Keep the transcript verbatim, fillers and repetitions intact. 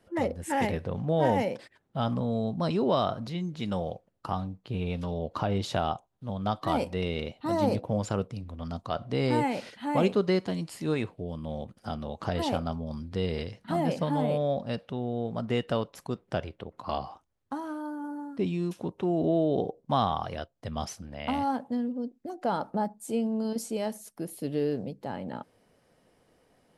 たんですけれども、はい。あの、まあ、要は人事の関係の会社の中はい。で、まあ、人事はい。コンサルティングの中で、はい。はい。割とデータに強い方の、あの会はい。社なもんで、なんではい。そはい。の、えっと、まあ、データを作ったりとか、ってあいうことを、まあ、やってますあ、ね。ああ、なるほど。なんか、マッチングしやすくするみたいな。